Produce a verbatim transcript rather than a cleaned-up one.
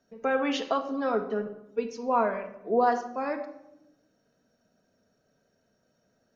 The parish of Norton Fitzwarren was part